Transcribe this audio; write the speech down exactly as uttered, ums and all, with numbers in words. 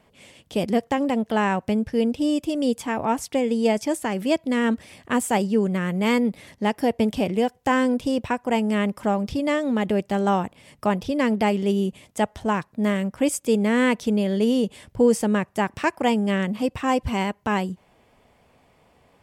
เขตเลือกตั้งดังกล่าวเป็นพื้นที่ที่มีชาวออสเตรเลียเชื้อสายเวียดนามอาศัยอยู่หนาแน่นและเคยเป็นเขตเลือกตั้งที่พรรคแรงงานครองที่นั่งมาโดยตลอดก่อนที่นางไดลีจะผลักนางคริสติน่าคินเนลลี่ผู้สมัครจากพรรคแรงงานให้พ่ายแพ้ไป